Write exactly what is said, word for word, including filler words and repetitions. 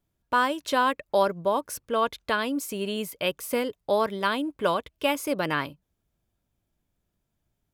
Pie chart और box plot time series Excel और line plot कैसे बनाएं?